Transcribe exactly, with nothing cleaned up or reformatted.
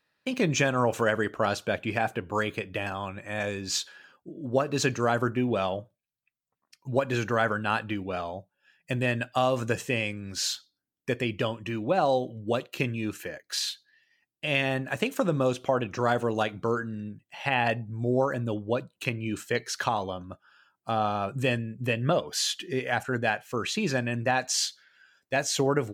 I think in general, for every prospect, you have to break it down as what does a driver do well? What does a driver not do well? And then of the things that they don't do well, what can you fix? And I think for the most part, a driver like Burton had more in the what can you fix column uh, than than most after that first season. And that's that's sort of